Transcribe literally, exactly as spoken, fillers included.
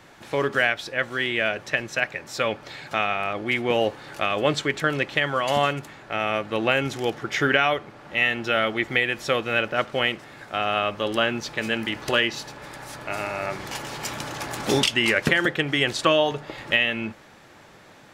photographs every uh, ten seconds. So uh, we will, uh, once we turn the camera on, uh, the lens will protrude out, and uh, we've made it so that at that point uh, the lens can then be placed, um, the uh, camera can be installed, and